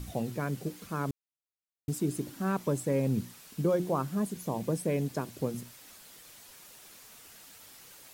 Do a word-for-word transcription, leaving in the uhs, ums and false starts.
ของการคุกคาม สี่สิบห้าเปอร์เซ็นต์ โดยกว่า ห้าสิบสองเปอร์เซ็นต์ จากผล